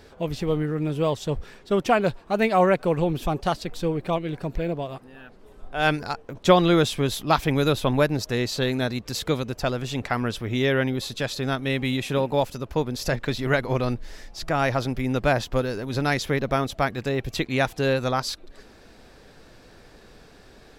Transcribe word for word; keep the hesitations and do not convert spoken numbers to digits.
obviously when we run as well. So so we're trying to. I think our record home is fantastic, so we can't really complain about that. Yeah. Um, John Lewis was laughing with us on Wednesday, saying that he'd discovered the television cameras were here, and he was suggesting that maybe you should all go off to the pub instead because your record on Sky hasn't been the best. But it, it was a nice way to bounce back today, particularly after the last